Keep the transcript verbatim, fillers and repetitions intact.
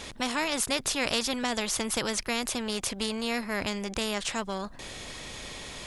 My heart is knit to your aged mother, since it was granted me to be near her in the day of trouble.